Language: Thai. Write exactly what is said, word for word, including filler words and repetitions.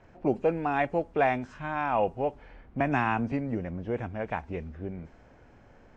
ปลูกต้นไม้พวกแปลงข้าวพวกแม่น้ำที่อยู่เนี่ยมันช่วยทำให้อากาศเย็นขึ้น